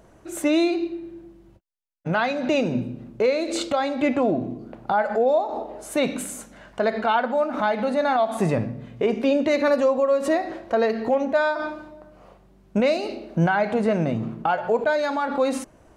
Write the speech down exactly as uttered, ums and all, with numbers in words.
C nineteen, H twenty two আর ও six. তাহলে carbon, hydrogen আর oxygen এই তিনটে এখানে যৌগ রয়েছে। তাহলে কোনটা নেই? নাইট্রোজেন নেই। আর ওটাই আমার কোয়েশ্চেন